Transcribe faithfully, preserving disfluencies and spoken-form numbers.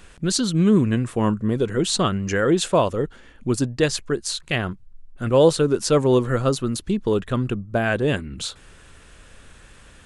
Missus Moon informed me that her son, Jerry's father, was a desperate scamp, and also that several of her husband's people had come to bad ends.